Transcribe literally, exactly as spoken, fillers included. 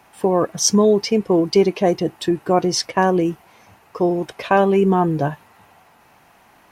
for a small temple dedicated to goddess Kali called Kali Manda.